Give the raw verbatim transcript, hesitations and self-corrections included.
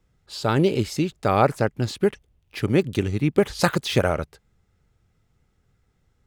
سانہِ A C یٕچ تار ژٹنس پیٹھ چھُ مےٚ گلہری پیٹھ سخت شرارتھ ۔